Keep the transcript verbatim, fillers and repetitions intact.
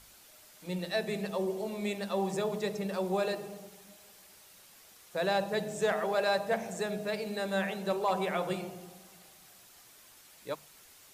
من أب أو أم أو زوجة أو ولد فلا تجزع ولا تحزن فإن ما عند الله عظيم.